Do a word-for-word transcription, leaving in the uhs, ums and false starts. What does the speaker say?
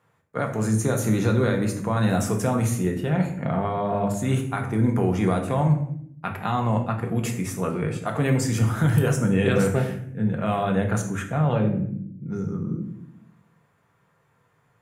Tvoja pozícia si vyžaduje aj vystupovanie na sociálnych sieťach. Si ich aktívnym používateľom? Ak áno, aké účty sleduješ? Ako nemusíš, jasné, nie je to nejaká skúška, ale